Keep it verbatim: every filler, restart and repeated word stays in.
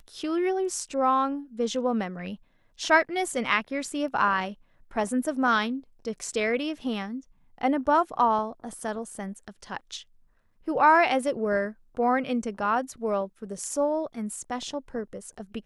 peculiarly strong visual memory, sharpness and accuracy of eye, presence of mind, dexterity of hand, and above all, a subtle sense of touch, who are, as it were, born into God's world for the sole and special purpose of becoming